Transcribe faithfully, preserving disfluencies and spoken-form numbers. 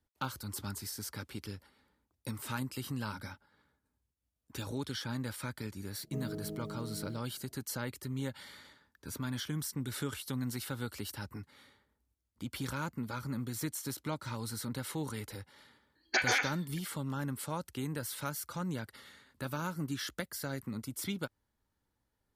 achtundzwanzigstes Kapitel. Im feindlichen Lager. Der rote Schein der Fackel, die das Innere des Blockhauses erleuchtete, zeigte mir, dass meine schlimmsten Befürchtungen sich verwirklicht hatten. Die Piraten waren im Besitz des Blockhauses und der Vorräte. Da stand wie vor meinem Fortgehen das Fass Cognac. Da waren die Speckseiten und die Zwiebeln.